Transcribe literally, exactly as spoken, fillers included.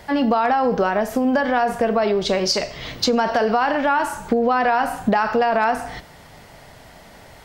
બાળાઓ દ્વારા સુંદર રાસ ગરબા યોજાય છે, જેમાં તલવાર રાસ, ભૂવા રાસ, ડાકલા રાસ,